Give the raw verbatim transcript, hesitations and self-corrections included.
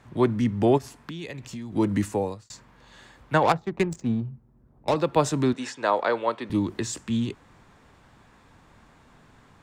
would be both P and Q would be false. Now, as you can see, all the possibilities now I want to do is P